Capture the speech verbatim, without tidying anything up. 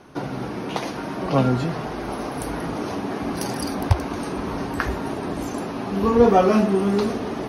कौन है जी? बैलेंस